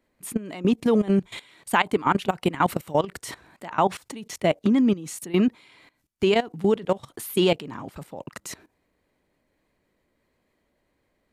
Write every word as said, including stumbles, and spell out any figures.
Ermittlungen seit dem Anschlag genau verfolgt. Der Auftritt der Innenministerin, der wurde doch sehr genau verfolgt.